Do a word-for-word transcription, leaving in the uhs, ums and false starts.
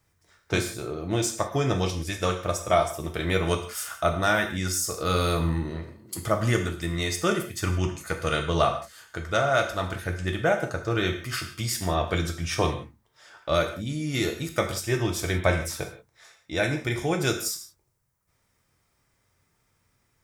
То есть мы спокойно можем здесь давать пространство. Например, вот одна из эм, проблемных для меня историй в Петербурге, которая была, когда к нам приходили ребята, которые пишут письма политзаключенным. И их там преследует все время полиция. И они приходят